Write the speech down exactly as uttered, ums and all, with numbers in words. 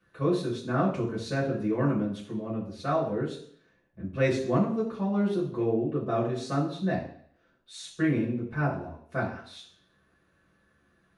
Croesus now took a set of the ornaments from one of the salvers and placed one of the collars of gold about his son's neck, springing the padlock fast.